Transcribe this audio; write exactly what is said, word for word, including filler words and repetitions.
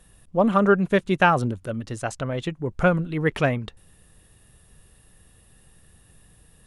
one hundred fifty thousand of them, it is estimated, were permanently reclaimed.